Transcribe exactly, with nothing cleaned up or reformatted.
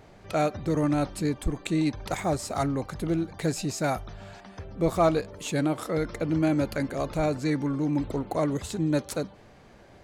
درونات تركي تحاس على كتبل كسيسا بخال شنخ قدما متنقاطا زي بلو من قلقال وحسنت